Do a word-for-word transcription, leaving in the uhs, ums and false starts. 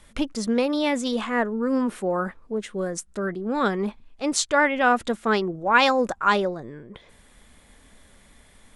picked as many as he had room for, which was thirty-one, and started off to find Wild Island.